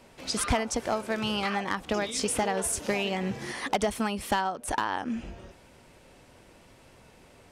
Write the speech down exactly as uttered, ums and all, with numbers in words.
just kind of took over me, and then afterwards she said I was free, and I definitely felt um,